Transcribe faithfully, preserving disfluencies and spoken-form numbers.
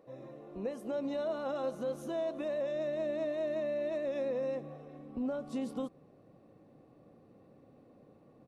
Не знам я за себе, на чисто